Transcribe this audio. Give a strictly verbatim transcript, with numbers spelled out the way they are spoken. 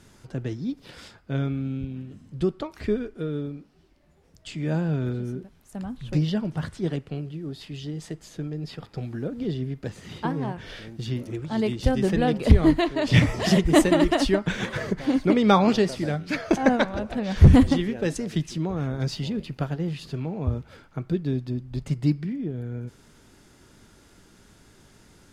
Tabailly. Euh, d'autant que euh, tu as euh, Ça marche, déjà oui. en partie répondu au sujet cette semaine sur ton blog. J'ai vu passer. Ah, euh, j'ai, oui, un j'ai, lecteur j'ai des de blog. Lecture, hein. j'ai, j'ai des scènes lecture. Non, mais il m'arrangeait celui-là. Ah, ouais, très bien. J'ai vu passer effectivement un, un sujet où tu parlais justement euh, un peu de, de, de tes débuts. Euh,